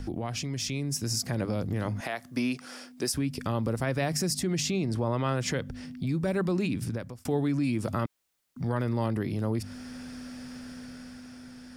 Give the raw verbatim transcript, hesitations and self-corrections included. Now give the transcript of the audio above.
washing machines. This is kind of a, you know, hack B this week. Um, but if I have access to machines while I'm on a trip, you better believe that before we leave, I'm running laundry. You know, we've